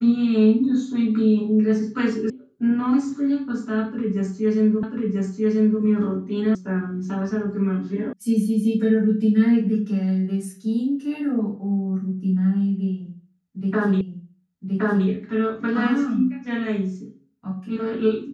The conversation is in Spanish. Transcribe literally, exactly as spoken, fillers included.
Bien, yo estoy bien, gracias. Pues es- no estoy acostada, pero ya estoy haciendo, pero ya estoy haciendo mi rutina, hasta- ¿sabes a lo que me refiero? Sí, sí, sí, pero rutina de, de qué, de skincare o, o rutina de, de, de También, qué, de qué. también, pero pues la de Ah, skincare ya la hice. ok.